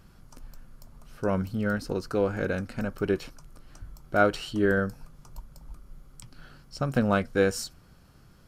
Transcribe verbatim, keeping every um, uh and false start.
from here. So let's go ahead and kind of put it about here, something like this.